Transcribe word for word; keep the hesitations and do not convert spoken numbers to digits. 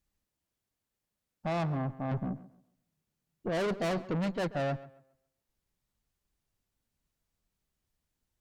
हाँ हाँ हाँ हाँ। तो और बताओ, तुमने क्या खाया?